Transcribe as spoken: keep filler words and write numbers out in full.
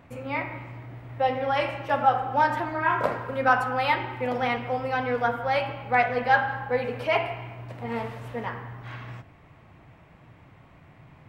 In here, bend your legs, jump up one time around. When you're about to land, you're going to land only on your left leg, right leg up, ready to kick, and then spin out.